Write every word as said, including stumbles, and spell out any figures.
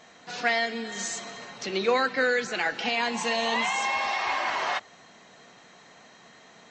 Friends, to New Yorkers and Arkansans.